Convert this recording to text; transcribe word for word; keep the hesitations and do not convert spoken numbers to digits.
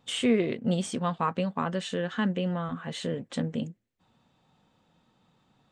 去你喜欢滑冰滑的是旱冰吗？还是真冰？